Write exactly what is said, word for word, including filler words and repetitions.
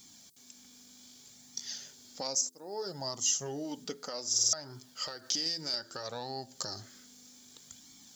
Построй маршрут до Казань хоккейная коробка.